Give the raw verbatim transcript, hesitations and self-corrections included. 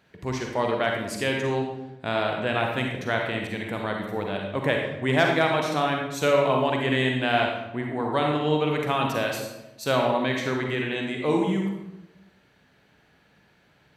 push it farther back in the schedule, uh, then I think the trap game is going to come right before that. Okay, we haven't got much time, so I want to get in. Uh, we, we're running a little bit of a contest, so I want to make sure we get it in. The O U